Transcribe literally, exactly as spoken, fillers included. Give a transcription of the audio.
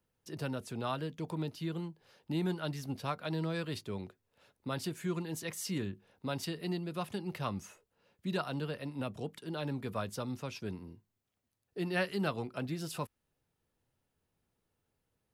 Internationale dokumentieren, nehmen an diesem Tag eine neue Richtung. Manche führen ins Exil, manche in den bewaffneten Kampf. Wieder andere enden abrupt in einem gewaltsamen Verschwinden. In Erinnerung an dieses Verfahren